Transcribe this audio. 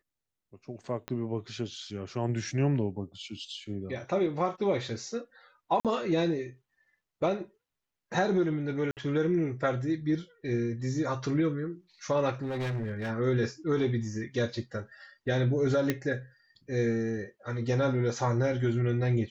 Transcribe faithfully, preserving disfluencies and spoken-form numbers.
O çok farklı bir bakış açısı ya. Şu an düşünüyorum da o bakış açısı şeyden. Ya tabii farklı bakış açısı. Ama yani ben her bölümünde böyle tüylerimin ürperdiği bir e, dizi hatırlıyor muyum? Şu an aklıma gelmiyor. Yani öyle öyle bir dizi gerçekten. Yani bu özellikle e, hani genel böyle sahneler gözümün önünden geçiyor.